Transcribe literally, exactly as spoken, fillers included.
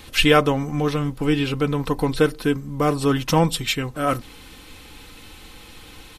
przyjadą, możemy powiedzieć, że będą to koncerty bardzo liczących się artystów.